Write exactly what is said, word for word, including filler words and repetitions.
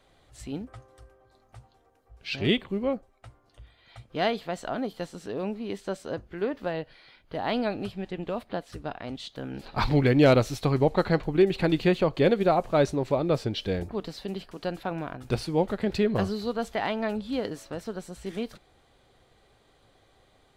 ziehen. Schräg ja. rüber? Ja, ich weiß auch nicht. Das ist irgendwie ist das äh, blöd, weil der Eingang nicht mit dem Dorfplatz übereinstimmt. Ach, Mulenja, das ist doch überhaupt gar kein Problem. Ich kann die Kirche auch gerne wieder abreißen und woanders hinstellen. Gut, das finde ich gut. Dann fangen wir an. Das ist überhaupt gar kein Thema. Also so, dass der Eingang hier ist, weißt du, dass das symmetrisch.